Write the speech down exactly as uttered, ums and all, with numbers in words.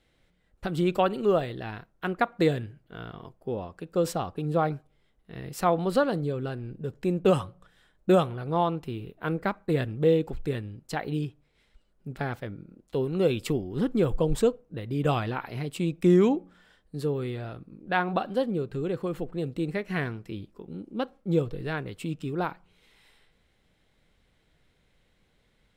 Thậm chí có những người là ăn cắp tiền uh, của cái cơ sở kinh doanh. Đấy, sau rất là nhiều lần được tin tưởng, tưởng là ngon thì ăn cắp tiền, bê cục tiền chạy đi. Và phải tốn người chủ rất nhiều công sức để đi đòi lại hay truy cứu. Rồi uh, đang bận rất nhiều thứ để khôi phục niềm tin khách hàng thì cũng mất nhiều thời gian để truy cứu lại.